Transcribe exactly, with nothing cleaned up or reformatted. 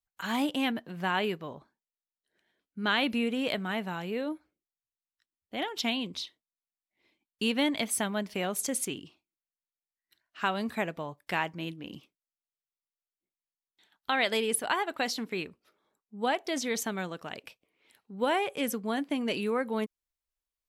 I am valuable. My beauty and my value, they don't change. Even if someone fails to see how incredible God made me. All right, ladies, so I have a question for you. What does your summer look like? What is one thing that you are going